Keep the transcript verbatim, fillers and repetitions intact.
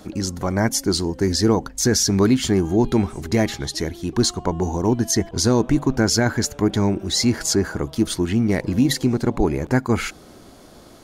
із дванадцяти золотих зірок. Це символічний вотум вдячності архієпископа Богородиці за опіку та захист протягом усіх цих років служіння Львівській митрополії, а також